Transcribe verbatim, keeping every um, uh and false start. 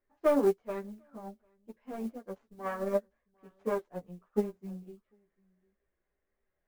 After returning home, he painted smaller pictures and increasingly